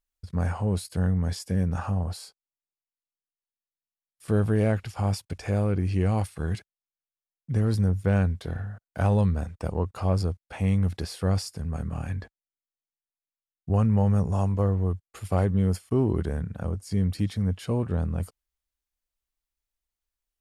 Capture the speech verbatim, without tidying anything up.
with my host during my stay in the house. For every act of hospitality he offered, there was an event or element that would cause a pang of distrust in my mind. One moment Lombard would provide me with food, and I would see him teaching the children like